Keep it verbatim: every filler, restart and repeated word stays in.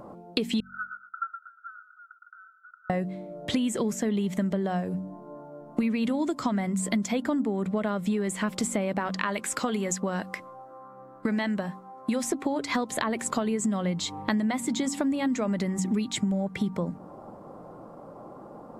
If you please also leave them below. We read all the comments and take on board what our viewers have to say about Alex Collier's work. Remember, your support helps Alex Collier's knowledge and the messages from the Andromedans reach more people.